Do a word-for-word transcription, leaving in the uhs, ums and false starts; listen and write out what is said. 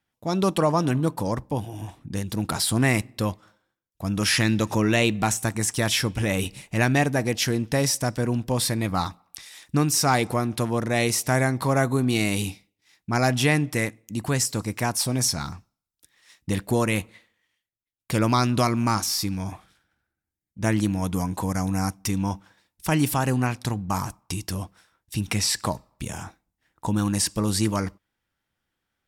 Quando trovano il mio corpo dentro un cassonetto. Quando scendo con lei basta che schiaccio play e la merda che c'ho in testa per un po' se ne va. Non sai quanto vorrei stare ancora coi miei, ma la gente di questo che cazzo ne sa? Del cuore che lo mando al massimo. Dagli modo ancora un attimo, fagli fare un altro battito finché scoppia come un esplosivo al